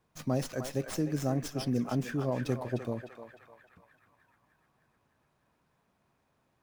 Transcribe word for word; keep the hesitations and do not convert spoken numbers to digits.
meist als Wechselgesang zwischen dem Anführer und der Gruppe.